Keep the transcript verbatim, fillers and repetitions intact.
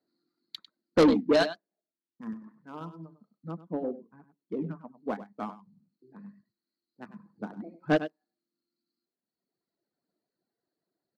Tùy chết à, nó nó thô chứ nó không hoàn toàn là là là một hết.